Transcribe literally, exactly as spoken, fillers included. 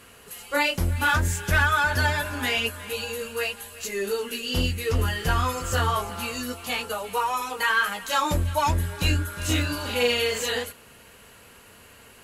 Break my stride and make me wait to leave you alone so you can go on. I don't want you to hesitate.